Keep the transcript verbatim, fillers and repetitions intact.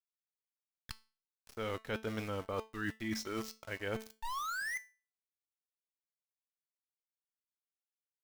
So cut them into about three pieces, I guess.